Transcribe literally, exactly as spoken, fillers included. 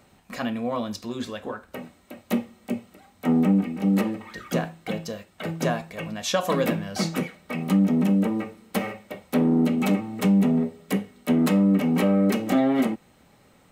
kind of New Orleans blues-like work. When that shuffle rhythm is.